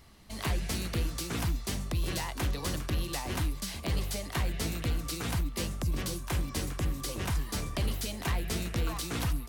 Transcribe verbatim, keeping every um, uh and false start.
I do, they do too. Be like me, don't wanna be like you. Anything I do, they do too. They do, they do, they do, they do. Anything I do, they do too.